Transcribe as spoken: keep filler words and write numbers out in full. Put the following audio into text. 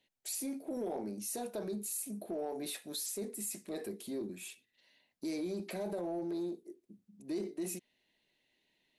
Cinco homens, certamente cinco homens com cento e cinquenta quilos. E aí cada homem de- desse